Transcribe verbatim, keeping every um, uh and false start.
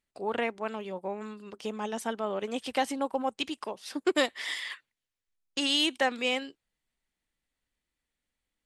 Ocurre, bueno, yo con qué mala salvadoreña, es que casi no como típicos. Y también